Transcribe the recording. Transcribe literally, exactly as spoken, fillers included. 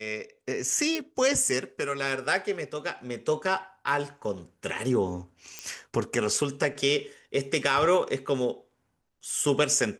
Eh, eh, sí, puede ser, pero la verdad que me toca, me toca al contrario. Porque resulta que este cabro es como súper centrado